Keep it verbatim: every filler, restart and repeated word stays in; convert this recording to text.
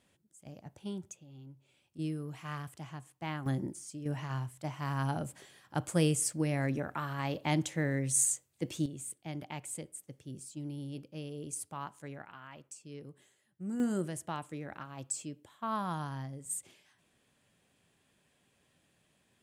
say, a painting, you have to have balance. You have to have a place where your eye enters the piece and exits the piece. You need a spot for your eye to move, a spot for your eye to pause.